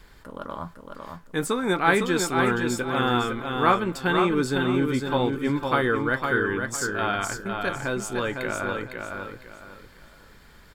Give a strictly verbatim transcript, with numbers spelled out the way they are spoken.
A little, a little. And something that and I something just that learned, I just um, um, Robin Tunney Robin was in a movie called movie Empire, Empire Records. Records. Uh, I think uh, that has like, has uh, like uh,